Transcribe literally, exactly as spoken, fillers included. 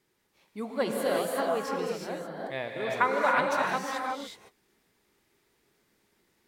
요구가 있어요. 사고의 질에서는. 네, 그리고 상호는 안 취하고